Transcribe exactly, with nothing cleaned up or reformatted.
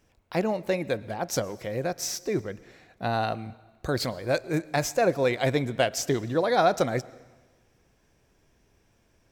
I don't think that that's okay. That's stupid. Um, personally, that aesthetically, I think that that's stupid. You're like, oh, that's a nice